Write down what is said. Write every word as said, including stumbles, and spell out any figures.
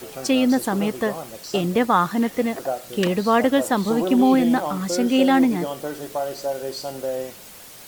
ചെയ്യുന്ന സമയത്ത് എൻ്റെ വാഹനത്തിന് കേടുപാടുകൾ സംഭവിക്കുമോ എന്ന ആശങ്കയിലാണ് ഞാൻ.